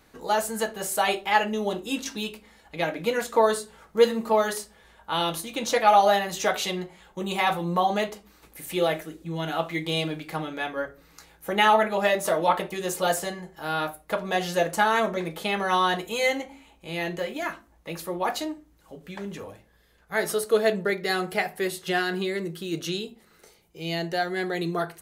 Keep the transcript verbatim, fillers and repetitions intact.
lessons at the site, add a new one each week. I got a beginner's course, rhythm course, um, so you can check out all that instruction when you have a moment, if you feel like you want to up your game and become a member. For now, we're going to go ahead and start walking through this lesson uh, a couple measures at a time. We'll bring the camera on in, and uh, yeah, thanks for watching. Hope you enjoy. All right, so let's go ahead and break down Catfish John here in the key of G. And uh, remember, any marked